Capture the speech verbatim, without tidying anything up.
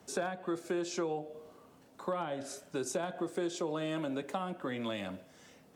sacrificial Christ, the sacrificial lamb and the conquering lamb.